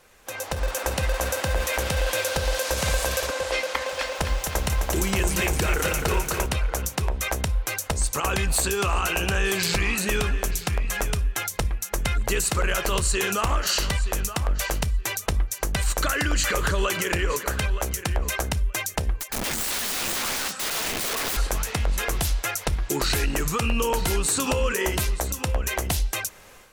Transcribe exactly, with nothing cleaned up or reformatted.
Уездный городок с провинциальной жизнью, где спрятался наш в колючках лагерек. Уже не в ногу с волей